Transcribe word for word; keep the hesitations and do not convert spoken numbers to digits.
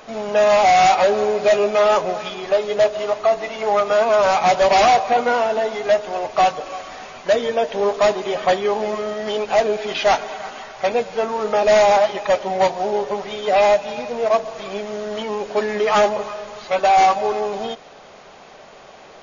إنا أنزلناه في ليلة القدر وما أدراك ما ليلة القدر ليلة القدر خير من ألف شهر تنزل الملائكة والروح فيها بإذن ربهم من كل أمر سلام هي